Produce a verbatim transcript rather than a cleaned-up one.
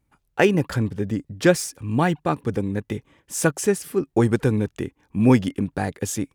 ꯑꯩꯅ ꯈꯟꯕꯗꯗꯤ ꯖꯁ ꯃꯥꯏꯄꯥꯛꯄꯗꯪ ꯅꯠꯇꯦ ꯁꯛꯁꯦꯁꯐꯨꯜ ꯑꯣꯏꯕꯇꯪ ꯅꯠꯇꯦ ꯃꯣꯏꯒꯤ ꯏꯝꯄꯦꯛ ꯑꯁꯤ